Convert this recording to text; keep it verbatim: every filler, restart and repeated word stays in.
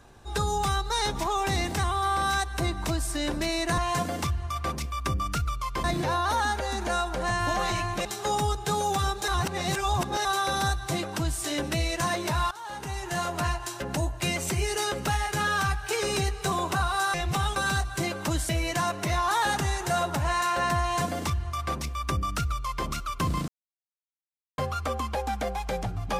दुआ में भोलेनाथ खुश मेरा यार रवे, दुआ में रोनाथ खुश मेरा यार रवे, उके सिर पे राखी तुहार माथ खुश मेरा प्यार रवे।